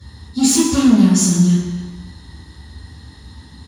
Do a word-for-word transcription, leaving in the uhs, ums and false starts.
You sit down now, Sonia.